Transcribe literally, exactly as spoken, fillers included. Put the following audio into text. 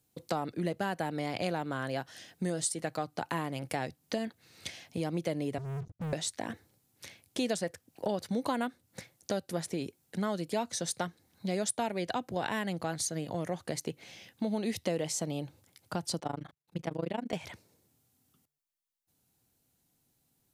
ottaa ylipäätään meidän elämään ja myös sitä kautta äänen käyttöön ja miten niitä työstää. Kiitos, että oot mukana. Toivottavasti nautit jaksosta ja jos tarvit apua äänen kanssa, niin on rohkeasti muhun yhteydessä, niin katsotaan mitä voidaan tehdä.